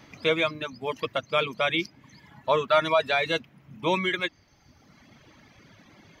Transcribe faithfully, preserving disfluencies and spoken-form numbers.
तभी हमने बोट को तत्काल उतारी और उतारने के बाद जायजा दो मिनट में